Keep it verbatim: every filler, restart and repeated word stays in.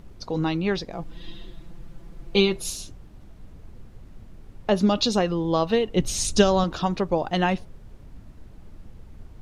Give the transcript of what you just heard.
school nine years ago. It's, as much as I love it, it's still uncomfortable. And I